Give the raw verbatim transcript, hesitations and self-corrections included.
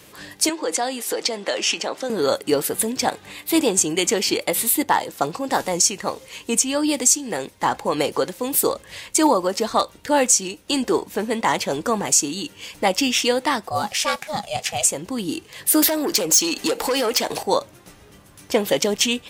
军火交易所占的市场份额有所增长，最典型的就是 S 四百 防空导弹系统以及优越的性能打破美国的封锁。继我国之后，土耳其、印度纷纷达成购买协议，乃至石油大国沙特也垂涎不已，苏三五战区也颇有斩获。众所周知，